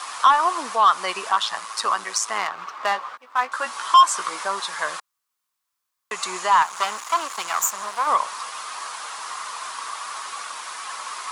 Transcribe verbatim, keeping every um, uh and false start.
I only want Lady Ushant to understand that if I could possibly go to her to do that than anything else in the world.